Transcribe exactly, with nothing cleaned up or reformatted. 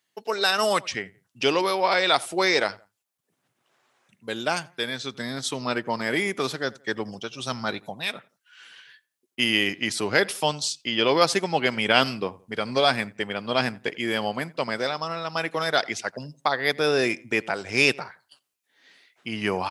por la noche, yo lo veo a él afuera, ¿verdad? Tienen su, tienen su mariconerito, o sea que, que los muchachos usan mariconera. Y, y sus headphones, y yo lo veo así como que mirando, mirando a la gente, mirando a la gente, y de momento mete la mano en la mariconera y saca un paquete de, de tarjetas. Y yo,